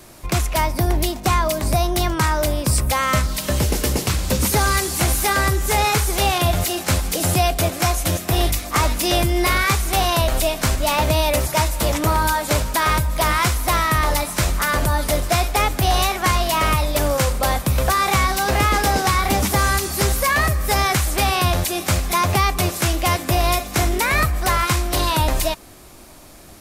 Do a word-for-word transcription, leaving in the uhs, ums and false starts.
Скажу, Витя уже не малышка. Солнце, солнце светит и слепит звезды один на свете. Я верю в сказки, может, показалось, а может, это первая любовь. Пора-лура-лулары, солнце, солнце светит, как апельсинка где-то на планете.